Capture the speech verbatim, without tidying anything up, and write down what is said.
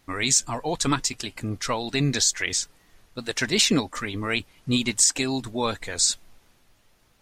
creameries are automatically controlled industries, but the traditional creamery needed skilled workers.